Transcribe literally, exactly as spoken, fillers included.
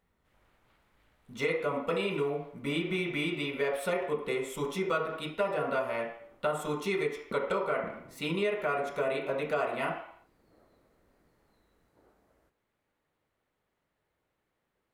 ਜੇ ਕੰਪਨੀ ਨੂੰ B B B ਦੀ website ਉੱਤੇ ਸੂਚੀਬੱਧ ਕੀਤਾ ਜਾਂਦਾ ਹੈ ਤਾਂ ਸੂਚੀ ਵਿੱਚ ਘੱਟੋ-ਘੱਟ ਸੀਨੀਅਰ ਕਾਰਜਕਾਰੀ ਅਧਿਕਾਰੀਆਂ